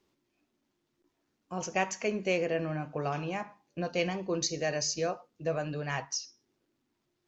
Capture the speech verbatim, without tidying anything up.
Els gats que integren una colònia no tenen consideració d'abandonats.